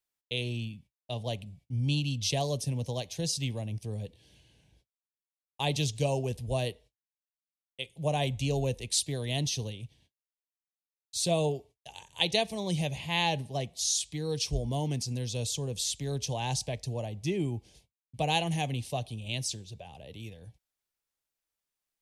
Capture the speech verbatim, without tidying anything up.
a of like meaty gelatin with electricity running through it. I just go with what what I deal with experientially. So I definitely have had like spiritual moments, and there's a sort of spiritual aspect to what I do, but I don't have any fucking answers about it either.